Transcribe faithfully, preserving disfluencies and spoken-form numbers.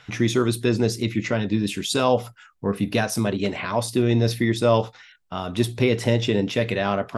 tree service business, if you're trying to do this yourself, or if you've got somebody in-house doing this for yourself, um, just pay attention and check it out. I